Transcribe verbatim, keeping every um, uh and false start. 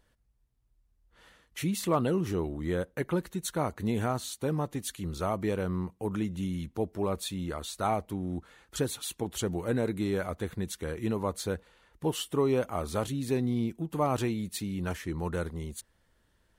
Čísla nelžou je eklektická kniha s tematickým záběrem od lidí, populací a států přes spotřebu energie a technické inovace, postroje a zařízení utvářející naši moderní